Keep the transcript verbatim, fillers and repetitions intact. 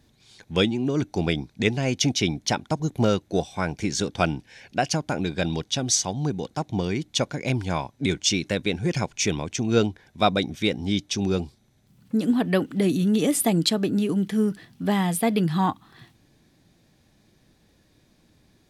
Với những nỗ lực của mình, đến nay chương trình Chạm tóc ước mơ của Hoàng Thị Diệu Thuần đã trao tặng được gần một trăm sáu mươi bộ tóc mới cho các em nhỏ điều trị tại Viện Huyết học Truyền máu Trung ương và Bệnh viện Nhi Trung ương. Những hoạt động đầy ý nghĩa dành cho bệnh nhi ung thư và gia đình họ